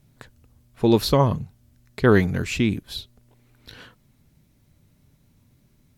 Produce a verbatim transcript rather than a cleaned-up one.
full of song, carrying their sheaves.